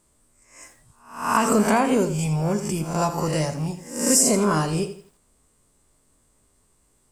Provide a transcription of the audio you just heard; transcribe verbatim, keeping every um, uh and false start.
Al contrario di molti placodermi, questi animali